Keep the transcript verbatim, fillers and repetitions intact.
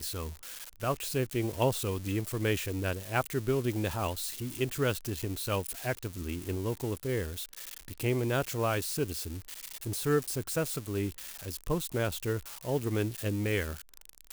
so, vouchsafing also the information that after building the house he interested himself actively in local affairs, became a naturalized citizen, and served successively as postmaster, alderman, and mayor.